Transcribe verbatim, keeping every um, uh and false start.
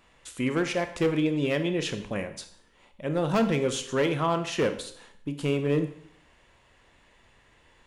Feverish activity in the ammunition plants and the hunting of stray Han ships became an